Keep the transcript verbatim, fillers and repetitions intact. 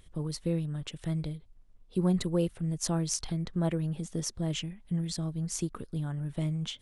but was very much offended. He went away from the Tsar's tent muttering his displeasure and resolving secretly on revenge.